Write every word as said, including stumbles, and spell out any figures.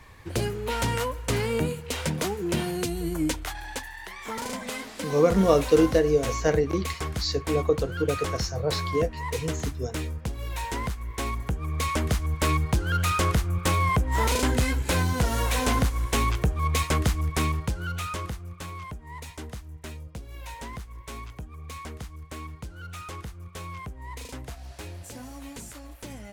Gobernu autoritarioa ezarririk, sekulako torturak eta sarraskiak egin zituen.